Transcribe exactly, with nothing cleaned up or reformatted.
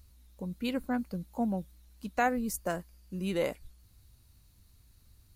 con Peter Frampton como guitarrista líder.